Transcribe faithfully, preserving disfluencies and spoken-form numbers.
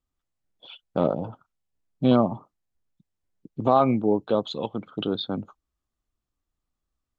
Ja, ja. Wagenburg gab es auch in Friedrichshain.